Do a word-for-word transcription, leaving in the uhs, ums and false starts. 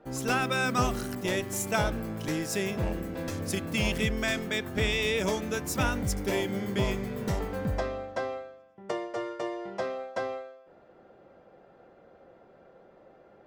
Das Leben macht jetzt endlich Sinn, seit ich im M B P hundertzwanzig drin bin.